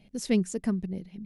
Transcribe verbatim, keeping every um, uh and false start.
The Sphinx accompanied him.